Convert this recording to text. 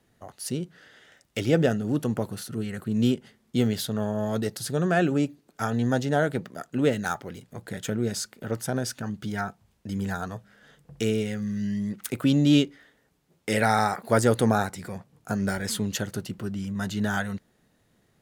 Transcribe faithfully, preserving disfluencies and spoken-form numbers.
Nozzi, e lì abbiamo dovuto un po' costruire, quindi io mi sono detto, secondo me lui ha un immaginario che lui è Napoli, ok? Cioè lui è Rozzano e Scampia di Milano e, e quindi era quasi automatico andare su un certo tipo di immaginario.